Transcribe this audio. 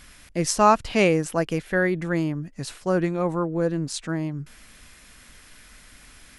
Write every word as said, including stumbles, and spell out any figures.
A soft haze like a fairy dream is floating over wood and stream.